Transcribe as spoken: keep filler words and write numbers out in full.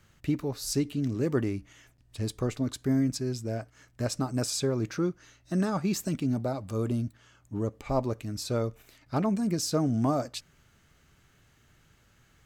people seeking liberty. His personal experience is that that's not necessarily true. And now he's thinking about voting Republican. So I don't think it's so much